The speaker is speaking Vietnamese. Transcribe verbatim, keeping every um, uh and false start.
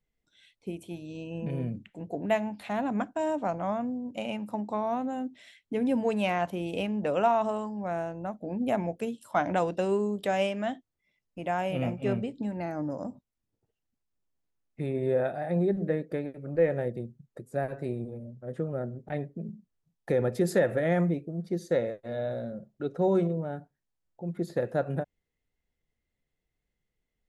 thì thì Ừ. cũng cũng đang khá là mắc á, và nó em không có nó, giống như mua nhà thì em đỡ lo hơn, và nó cũng là một cái khoản đầu tư cho em á, thì đây Ừ. đang chưa Ừ. biết như nào nữa. Thì à, anh nghĩ đây cái vấn đề này thì thực ra thì nói chung là anh cũng- kể mà chia sẻ với em thì cũng chia sẻ ờ, được thôi, nhưng mà cũng chia sẻ thật